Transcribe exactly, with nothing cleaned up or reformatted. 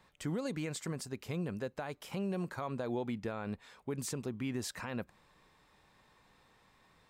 to really be instruments of the kingdom, that thy kingdom come, thy will be done, wouldn't simply be this kind of